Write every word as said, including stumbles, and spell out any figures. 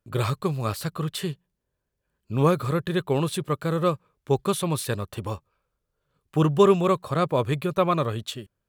ଗ୍ରାହକ "ମୁଁ ଆଶା କରୁଛି, ନୂଆ ଘରଟିରେ କୌଣସି ପ୍ରକାରର ପୋକ ସମସ୍ୟା ନଥିବ। ପୂର୍ବରୁ ମୋର ଖରାପ ଅଭିଜ୍ଞତାମାନ ରହିଛି।"